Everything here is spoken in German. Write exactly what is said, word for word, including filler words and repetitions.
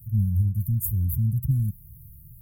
dreihundertzwölfhundert Meter.